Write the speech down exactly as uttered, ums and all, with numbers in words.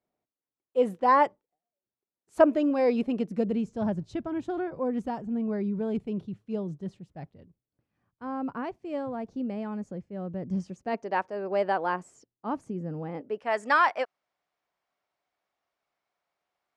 is that something where you think it's good that he still has a chip on his shoulder, or is that something where you really think he feels disrespected? Um, I feel like he may honestly feel a bit disrespected after the way that last offseason went, because not it